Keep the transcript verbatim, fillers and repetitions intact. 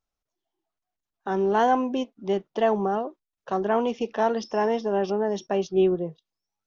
En l'àmbit de Treumal, caldrà unificar les trames de la zona d'espais lliures.